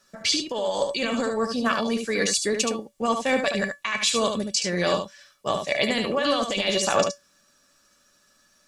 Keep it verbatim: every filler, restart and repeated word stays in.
people, you know, who are working not only for your spiritual welfare, but your actual material welfare. And then one little thing I just thought was